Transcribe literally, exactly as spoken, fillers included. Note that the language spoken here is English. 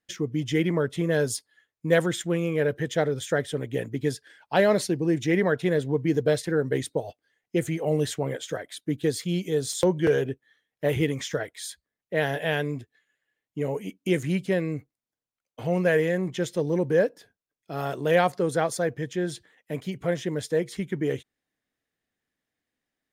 would be J D Martinez never swinging at a pitch out of the strike zone again, because I honestly believe J D Martinez would be the best hitter in baseball if he only swung at strikes, because he is so good at hitting strikes. And, and you know, if he can hone that in just a little bit, uh, lay off those outside pitches and keep punishing mistakes, he could be a